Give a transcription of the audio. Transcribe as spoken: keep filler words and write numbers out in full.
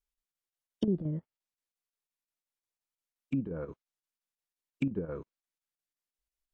Edo. Edo. Edo.